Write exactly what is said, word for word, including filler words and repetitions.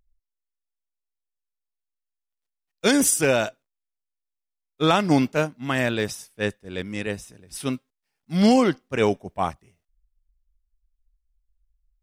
Însă, la nuntă, mai ales fetele, miresele, sunt mult preocupate.